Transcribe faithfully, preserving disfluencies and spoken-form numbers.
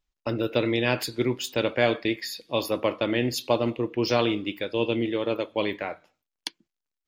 En determinats grups terapèutics, els departaments poden proposar l'indicador de millora de qualitat.